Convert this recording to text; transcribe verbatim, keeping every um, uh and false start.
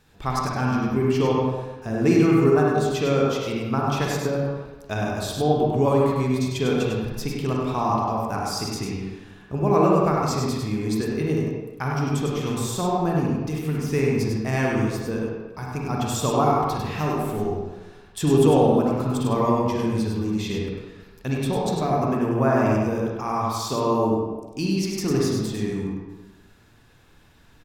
Pastor Andrew Grimshaw, a leader of Relentless Church in Manchester, uh, a small but growing community church in a particular part of that city. And what I love about this interview is that in it, Andrew touched on so many different things and areas that I think are just so apt and helpful to us all when it comes to our own journeys of leadership. And he talks about them in a way that are so easy to listen to,